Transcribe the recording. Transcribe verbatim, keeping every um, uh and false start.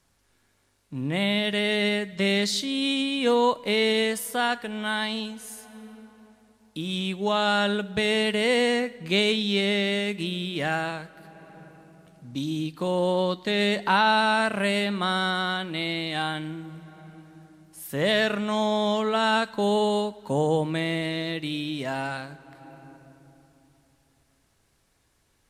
Nere desio ezak naiz, igual bere gehiagiak, bikote harremanean, zer nolako komeriak.